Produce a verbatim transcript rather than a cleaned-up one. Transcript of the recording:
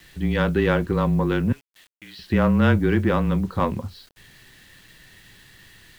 dünyada yargılanmalarının Hristiyanlığa göre bir anlamı kalmaz.